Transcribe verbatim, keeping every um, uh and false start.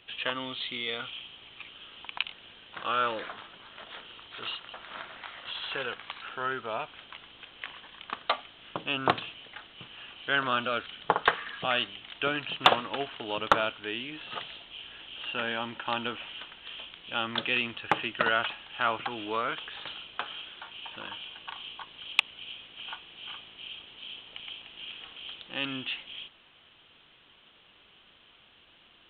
channels here. I'll just set a probe up, and bear in mind I've, I don't know an awful lot about these, so I'm kind of um, getting to figure out how it all works. So, and